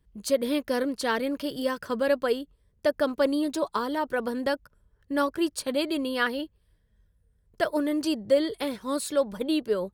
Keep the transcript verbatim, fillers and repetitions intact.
जॾहिं कर्मचारियुनि खे इहा ख़बर पई त कम्पनीअ जो आला प्रॿंधक नौकरी छॾे ॾिनी आहे, त उन्हनि जी दिलि ऐं हौसलो भॼी पियो।